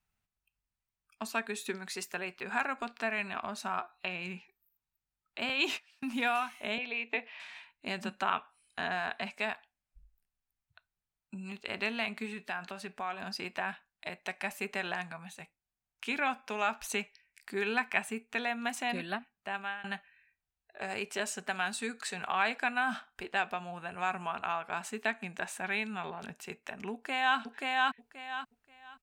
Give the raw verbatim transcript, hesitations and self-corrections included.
Osa kysymyksistä liittyy Harry Potteriin ja osa ei, ei, joo, ei liity. Ja tota, äh, ehkä nyt edelleen kysytään tosi paljon siitä, että käsitelläänkö me se kirottu lapsi. Kyllä, käsittelemme sen. Kyllä. Tämän, itse asiassa tämän syksyn aikana. Pitääpä muuten varmaan alkaa sitäkin tässä rinnalla nyt sitten lukea. lukea, lukea, lukea.